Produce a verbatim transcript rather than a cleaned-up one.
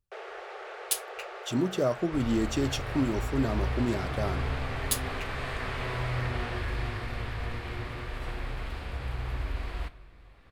Kimu kyakubiri eky'ekikumi ofuna amakumi ataano.